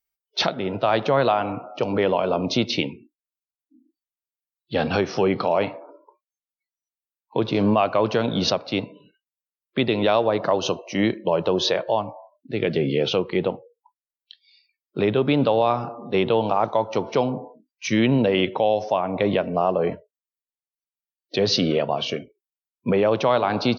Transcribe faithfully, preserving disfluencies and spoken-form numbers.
七年大災難仲未來臨之前，人去悔改，好似五十九章二十節，必定有一位救贖主來到錫安，呢、這個就係耶穌基督。嚟到邊度啊？嚟到雅各族中轉離過犯嘅人那裏。這是耶和華說，未有災難之前，